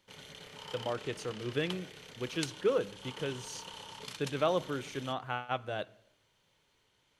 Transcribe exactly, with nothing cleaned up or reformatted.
the markets are moving, which is good because the developers should not have that